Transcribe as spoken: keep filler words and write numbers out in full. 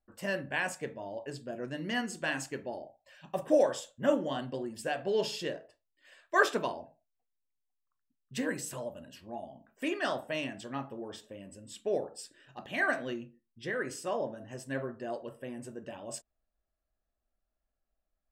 ten basketball is better than men's basketball. Of course, no one believes that bullshit. First of all, Jerry Sullivan is wrong. Female fans are not the worst fans in sports. Apparently, Jerry Sullivan has never dealt with fans of the Dallas